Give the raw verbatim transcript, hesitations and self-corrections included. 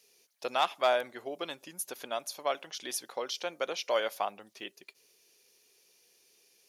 Danach war er im gehobenen Dienst der Finanzverwaltung Schleswig-Holstein bei der Steuerfahndung tätig.